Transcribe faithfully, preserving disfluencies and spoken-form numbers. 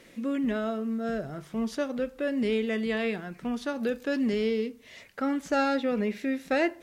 Bonhomme, un fonceur de peney, la lirait un ponceur de peney. Quand sa journée fut faite,